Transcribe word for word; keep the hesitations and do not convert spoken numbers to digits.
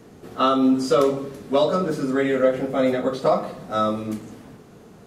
Um, so, welcome. This is the Radio Direction Finding Networks talk. Um,